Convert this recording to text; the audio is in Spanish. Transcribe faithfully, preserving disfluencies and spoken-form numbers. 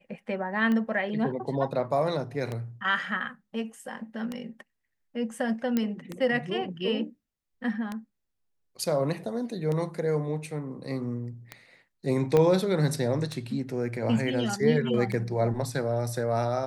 esté vagando por ahí, Y ¿no has como, como escuchado? atrapado en la tierra. Ajá, exactamente, exactamente. Yo, ¿Será yo, que, yo, que, ajá, o sea, honestamente, yo no creo mucho en, en, en todo eso que nos enseñaron de chiquito, de que sí, vas a ir al señor, ni cielo, de yo. que tu alma se va, se va